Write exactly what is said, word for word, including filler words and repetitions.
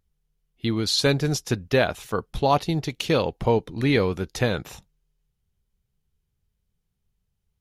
He was sentenced to death for plotting to kill Pope Leo the Tenth.